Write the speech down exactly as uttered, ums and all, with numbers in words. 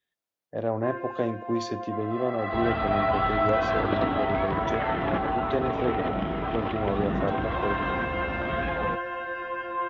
Era un'epoca in cui se ti venivano a dire che non potevi essere uno fuorilegge, tu te ne fregavi, continuavi a fare la colpa.